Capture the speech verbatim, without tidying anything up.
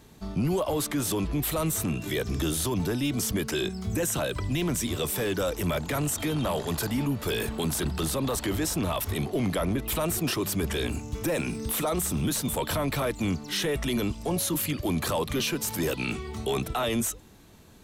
Nur aus gesunden Pflanzen werden gesunde Lebensmittel. Deshalb nehmen Sie Ihre Felder immer ganz genau unter die Lupe und sind besonders gewissenhaft im Umgang mit Pflanzenschutzmitteln. Denn Pflanzen müssen vor Krankheiten, Schädlingen und zu viel Unkraut geschützt werden. Und eins